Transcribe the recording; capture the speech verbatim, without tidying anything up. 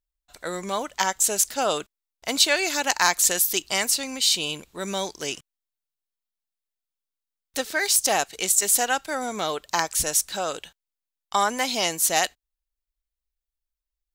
a remote access code and show you how to access the answering machine remotely. The first step is to set up a remote access code. On the handset,